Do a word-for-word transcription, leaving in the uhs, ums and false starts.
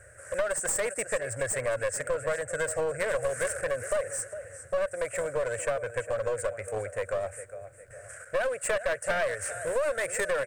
Notice the safety pin is missing on this. It goes right into this hole here to hold this pin in place. We'll have to make sure we go to the shop and pick one of those up before we take off. Now we check our tires. We want to make sure they're